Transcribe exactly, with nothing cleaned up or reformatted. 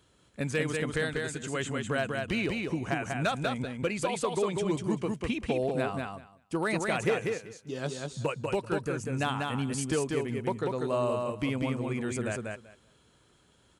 And Zay, and was, Zay comparing was comparing to the situation with Bradley, Bradley Beal, who has, who has nothing, nothing, but he's, but he's also, also going, going to a group, group of people. Now, now Durant's, Durant's got, got his, his. Yes. yes, but, but Booker, Booker does, does not, and he was, and he was still, still giving Booker the love of being one of the leaders of that